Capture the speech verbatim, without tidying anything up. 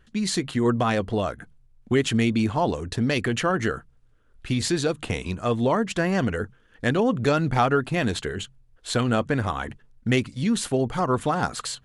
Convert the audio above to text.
be secured by a plug, which may be hollowed to make a charger. Pieces of cane of large diameter and old gunpowder canisters, sewn up in hide, make useful powder flasks.